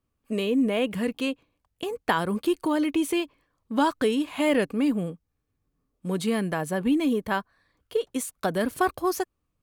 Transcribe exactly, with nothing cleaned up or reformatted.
اپنے نئے گھر کے ان تاروں کی کوالٹی سے واقعی حیرت میں ہوں۔ مجھے اندازہ بھی نہیں تھا کہ اس قدر فرق ہو سکتا ہے۔